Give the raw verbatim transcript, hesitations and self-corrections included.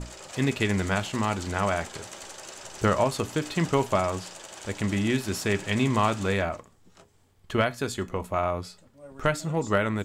indicating the master mod is now active. There are also fifteen profiles that can be used to save any mod layout. To access your profiles, press and hold right on the